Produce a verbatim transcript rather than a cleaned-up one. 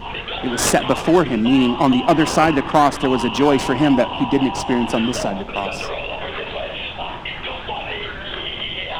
It was set before him, meaning on the other side of the cross there was a joy for him that he didn't experience on this side of the cross.